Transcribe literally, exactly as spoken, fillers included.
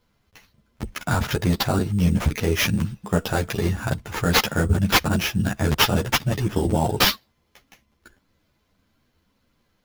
After the Italian unification, Grottaglie had the first urban expansion outside its medieval walls.